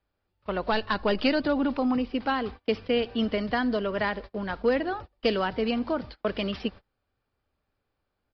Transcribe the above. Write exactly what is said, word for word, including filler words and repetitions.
Con lo cual, a cualquier otro grupo municipal que esté intentando lograr un acuerdo, que lo ate bien corto, porque ni siquiera